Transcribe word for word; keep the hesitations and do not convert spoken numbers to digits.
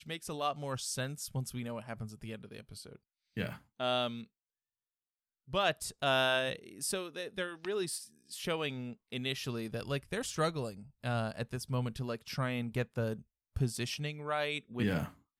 makes a lot more sense once we know what happens at the end of the episode. Yeah. Um. But uh, so they're really showing initially that like they're struggling uh at this moment to like try and get the positioning right with yeah.